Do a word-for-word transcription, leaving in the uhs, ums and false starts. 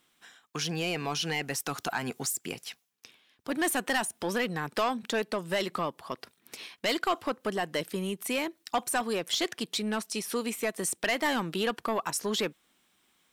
Už nie je možné bez tohto ani uspieť. Poďme sa teraz pozrieť na to, čo je to veľkoobchod. Veľkoobchod podľa definície obsahuje všetky činnosti súvisiace s predajom výrobkov a služieb.